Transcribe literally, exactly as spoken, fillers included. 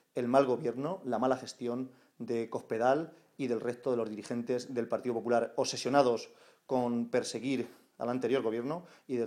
el mal gobierno, la mala gestión de Cospedal y del resto de los dirigentes del Partido Popular, obsesionados con perseguir al anterior gobierno y de